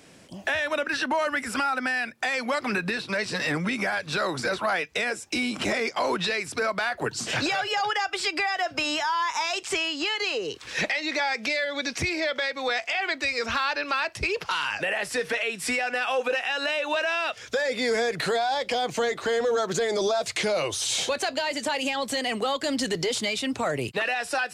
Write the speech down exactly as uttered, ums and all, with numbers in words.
Hey, what up? This your boy, Ricky Smiley, man. Hey, welcome to Dish Nation, and we got jokes. That's right, S E K O J, spelled backwards. Yo, yo, what up? It's your girl, the B R A T U D. And you got Gary with the T here, baby, where everything is hot in my teapot. Now, that's it for A T L. Now, over to L A. What up? Thank you, Head Crack. I'm Frank Kramer, representing the left coast. What's up, guys? It's Heidi Hamilton, and welcome to the Dish Nation party. Now, that's